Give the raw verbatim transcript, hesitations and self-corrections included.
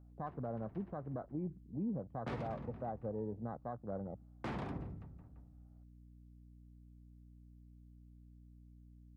talked about enough. We talked about we we have talked about the fact that it is not talked about enough.